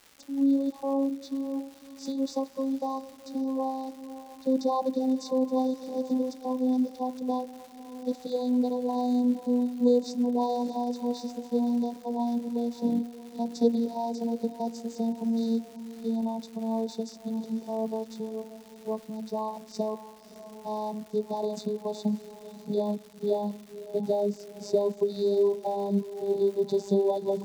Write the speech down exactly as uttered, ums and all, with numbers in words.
three four two zero seven back to uh to job again at Sword Lake. I think it was program that talked about the feeling that a lion who lives in the wild has versus the feeling that a lion who lives in captivity has, and I think that's the same for me. Being an entrepreneur is just, you know, comparable to working a job. So um did that answer your question? Yeah, yeah, it does. So for you, um, it, it just seemed like like